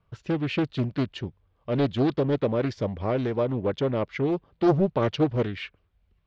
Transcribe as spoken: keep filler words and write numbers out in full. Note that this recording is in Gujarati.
સ્વાસ્થ્ય વિશે ચિંતિત છું અને જો તમે તમારી સંભાળ લેવાનું વચન આપશો તો હું પાછો ફરીશ.